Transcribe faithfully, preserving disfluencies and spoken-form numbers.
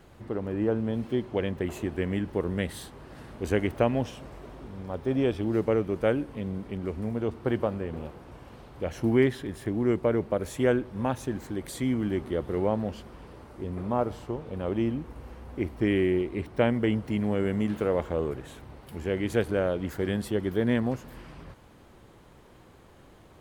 Promedialmente cuarenta y siete mil por mes. O sea que estamos en materia de seguro de paro total en, en los números prepandemia. A su vez, el seguro de paro parcial más el flexible que aprobamos en marzo, en abril, este, está en veintinueve mil trabajadores. O sea que esa es la diferencia que tenemos.